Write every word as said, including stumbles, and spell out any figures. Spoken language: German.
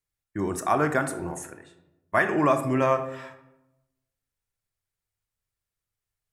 Für uns alle ganz unauffällig. Mein Olaf Müller